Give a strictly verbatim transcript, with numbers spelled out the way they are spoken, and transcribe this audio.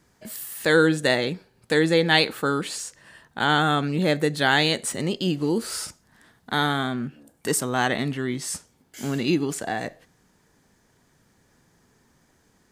Thursday, Thursday night first. Um, you have the Giants and the Eagles. Um, there's a lot of injuries on the Eagles side.